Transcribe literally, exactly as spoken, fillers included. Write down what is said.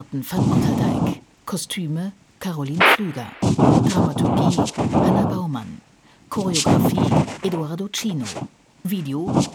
von Otterdeik. Kostüme Caroline Flüger. Dramaturgie Anna Baumann. Choreografie Eduardo Cino. Video